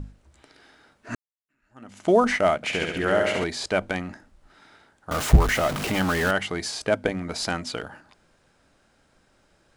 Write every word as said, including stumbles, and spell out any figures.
On a four-shot chip, you're actually stepping, or a four-shot camera, you're actually stepping the sensor.